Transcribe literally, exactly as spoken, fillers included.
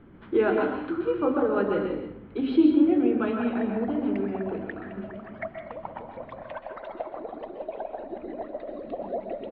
Yeah, I totally forgot about that. If she didn't remind me, I wouldn't have remembered.